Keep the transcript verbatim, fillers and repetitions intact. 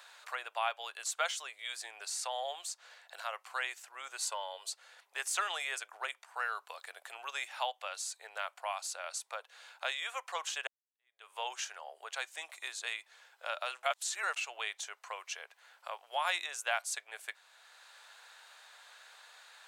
pray the Bible, especially using the Psalms and how to pray through the Psalms. It certainly is a great prayer book, and it can really help us in that process. But uh, you've approached it as a devotional, which I think is a, a, a spiritual way to approach it. Uh, why is that significant?